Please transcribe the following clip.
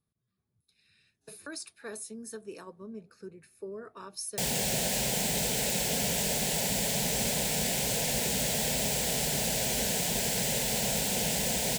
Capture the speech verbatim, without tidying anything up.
The first pressings of the album included four offset